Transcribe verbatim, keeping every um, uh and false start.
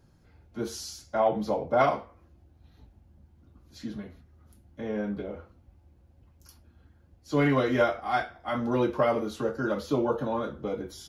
this album's all about. Excuse me. And uh, so anyway, yeah, I, I'm really proud of this record. I'm still working on it, but it's